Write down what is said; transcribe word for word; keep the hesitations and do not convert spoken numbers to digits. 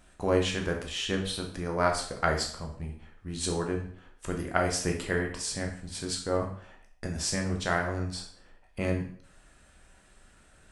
glacier that the ships of the Alaska Ice Company resorted for the ice they carried to San Francisco and the Sandwich Islands, and